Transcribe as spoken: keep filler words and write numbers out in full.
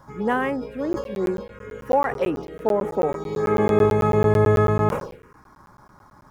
nine three three, four eight four four.